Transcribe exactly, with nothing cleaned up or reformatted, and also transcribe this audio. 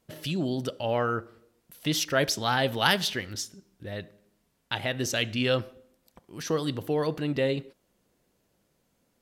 fueled our Fish Stripes Live live streams. That I had this idea shortly before opening day.